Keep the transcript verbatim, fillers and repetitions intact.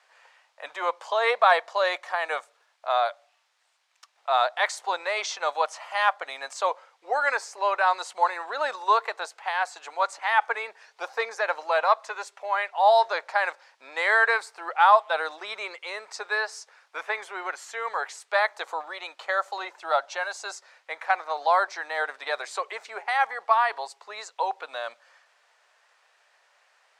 and do a play-by-play kind of uh, uh, explanation of what's happening. And so we're going to slow down this morning and really look at this passage and what's happening, the things that have led up to this point, all the kind of narratives throughout that are leading into this, the things we would assume or expect if we're reading carefully throughout Genesis and kind of the larger narrative together. So if you have your Bibles, please open them